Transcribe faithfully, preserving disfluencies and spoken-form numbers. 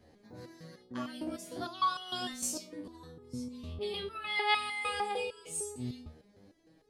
I was lost in love's embrace.